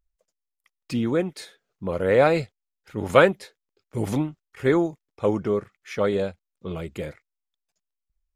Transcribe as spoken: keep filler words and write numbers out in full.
Duwynt, moreau, rhwfaint, ddwfn, rhyw, powdwr, sioeau, Loegr.